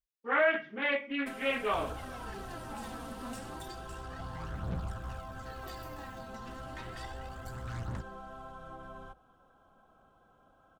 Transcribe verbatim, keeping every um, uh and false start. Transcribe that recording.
Birds make you jingle.